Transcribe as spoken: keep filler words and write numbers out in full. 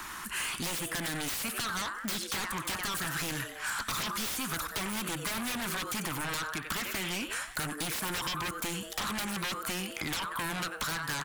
Les économies Sephora du quatre au quatorze avril. Remplissez votre panier des dernières nouveautés de vos marques préférées comme Yves Saint Laurent Beauté, Armani Beauté, Lancôme, Prada.